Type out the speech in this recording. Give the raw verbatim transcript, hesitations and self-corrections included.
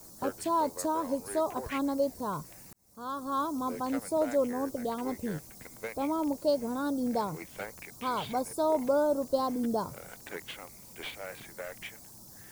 अच्छा अच्छा हिकु सौ अठानवे थिया। हा हा मां पंज सौ जो नोट ॾियांव थी। तव्हां मूंखे घणा ॾींदा? हा ॿ सौ ॿ रुपया ॾींदा।